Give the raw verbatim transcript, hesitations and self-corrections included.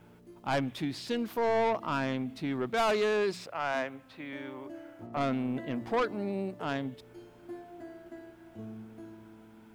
I'm too sinful, I'm too rebellious, I'm too unimportant, I'm